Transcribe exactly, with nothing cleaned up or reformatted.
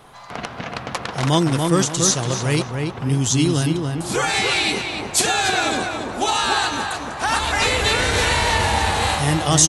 Among the Among first, the first to celebrate, to celebrate New Zealand. New Zealand. Three, two, one, Happy New Year! And Australia.